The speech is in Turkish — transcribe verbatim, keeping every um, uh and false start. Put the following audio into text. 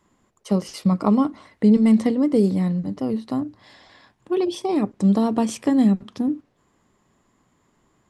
çalışmak ama benim mentalime de iyi gelmedi. O yüzden böyle bir şey yaptım. Daha başka ne yaptın?